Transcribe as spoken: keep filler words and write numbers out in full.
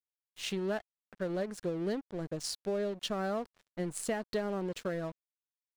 She let her legs go limp like a spoiled child and sat down on the trail.